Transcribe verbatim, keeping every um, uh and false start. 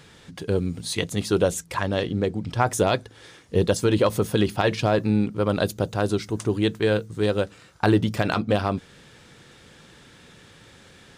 Es ähm, ist jetzt nicht so, dass keiner ihm mehr guten Tag sagt. Äh, das würde ich auch für völlig falsch halten, wenn man als Partei so strukturiert wär, wäre. Alle, die kein Amt mehr haben,